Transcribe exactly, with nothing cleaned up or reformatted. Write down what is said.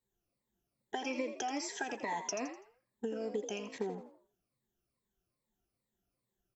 But if it does for the better, we will be thankful.